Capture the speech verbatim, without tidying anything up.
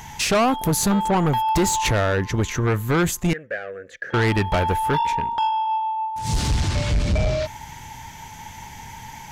Shock was some form of discharge which reversed the imbalance created by the friction.